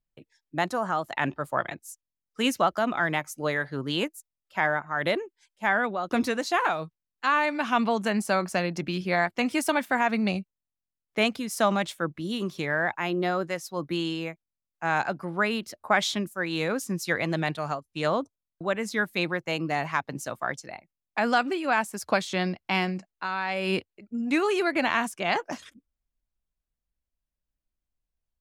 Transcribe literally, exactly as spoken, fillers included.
mental health and performance. Please welcome our next lawyer who leads, Kara Hardin. Kara, welcome to the show. I'm humbled and so excited to be here. Thank you so much for having me. Thank you so much for being here. I know this will be uh, a great question for you since you're in the mental health field. What is your favorite thing that happened so far today? I love that you asked this question, and I knew you were going to ask it.